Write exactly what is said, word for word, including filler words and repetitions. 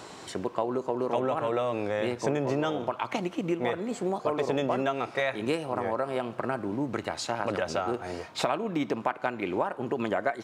sebut kaula-kaula rombongan. Kaula-kaula nggih. Senin Jinang. Akeh niki di luar ini semua kaula Senin Jinang akeh. Nggih, orang-orang yang pernah dulu berjasa. Berjasa. Selalu ditempatkan di luar untuk menjaga